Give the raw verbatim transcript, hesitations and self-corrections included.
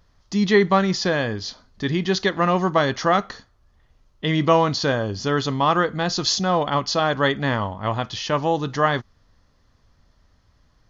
D J Bunny says, did he just get run over by a truck? Amy Bowen says, there is a moderate mess of snow outside right now. I will have to shovel the driveway.